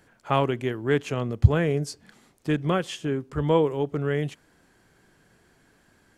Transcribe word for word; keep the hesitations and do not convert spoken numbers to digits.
How to Get Rich on the Plains, did much to promote open range